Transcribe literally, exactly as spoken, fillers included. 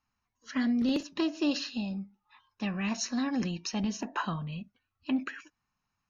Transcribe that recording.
From this position, the wrestler leaps at his opponent and performs